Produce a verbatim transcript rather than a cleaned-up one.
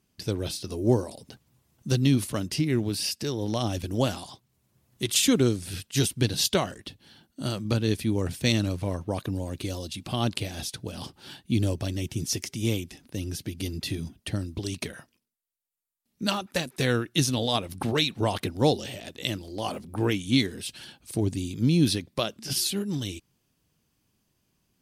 to the rest of the world. The new frontier was still alive and well. It should have just been a start. Uh, but if you are a fan of our Rock and Roll Archaeology podcast, well, you know by nineteen sixty-eight, things begin to turn bleaker. Not that there isn't a lot of great rock and roll ahead and a lot of great years for the music, but certainly